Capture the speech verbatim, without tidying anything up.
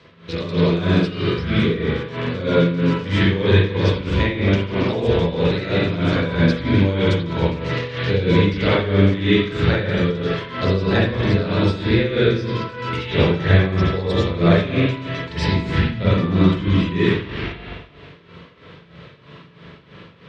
Also so einfach diese Atmosphäre ist, ich glaube, kein Sport zu vergleichen. Deswegen fühlt man natürlich